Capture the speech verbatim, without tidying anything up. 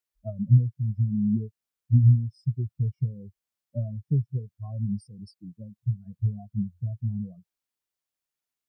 um, emotional journey with these more superficial, uh, first world problems, so to speak, like can I pay off in the death monologue.